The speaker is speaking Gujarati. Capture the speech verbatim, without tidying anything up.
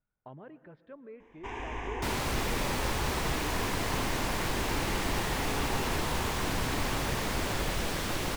અમારી કસ્ટમ મેડ કેક